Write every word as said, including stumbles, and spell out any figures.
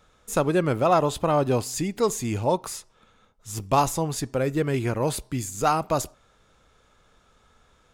Sa budeme veľa rozprávať o Seattle Seahawks. S Basom si prejdeme ich rozpis, zápas.